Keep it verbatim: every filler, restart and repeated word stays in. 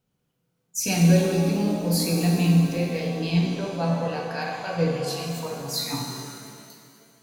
siendo el último posiblemente del miembro bajo la carpa de dicha información.